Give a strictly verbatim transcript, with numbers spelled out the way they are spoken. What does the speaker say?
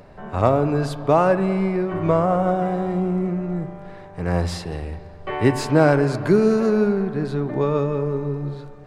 on this body of mine. And I say, it's not as good as it was.